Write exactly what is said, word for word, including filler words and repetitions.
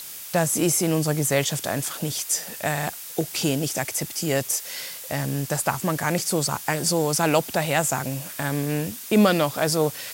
Das ist in unserer Gesellschaft einfach nicht äh, okay, nicht akzeptiert. Ähm, das darf man gar nicht so, so salopp daher sagen. Ähm, immer noch. Also